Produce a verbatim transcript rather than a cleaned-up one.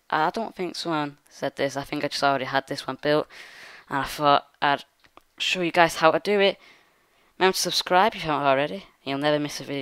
I don't think someone said this. I think I just already had this one built, and I thought I'd show you guys how to do it. Remember to subscribe if you haven't already. You'll never miss a video.